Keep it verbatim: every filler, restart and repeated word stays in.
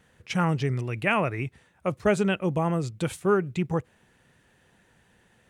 challenging the legality of President Obama's deferred deportation.